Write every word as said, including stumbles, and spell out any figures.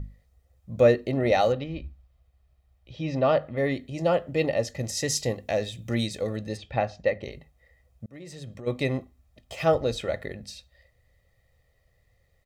but in reality, he's not very he's not been as consistent as Brees over this past decade. Brees has broken countless records.